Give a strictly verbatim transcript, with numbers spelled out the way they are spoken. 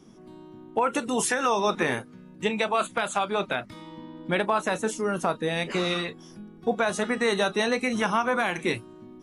और जो दूसरे लोग होते हैं जिनके पास पैसा भी होता है, मेरे पास ऐसे स्टूडेंट्स आते हैं कि वो पैसे भी दे जाते हैं लेकिन यहाँ पे बैठ के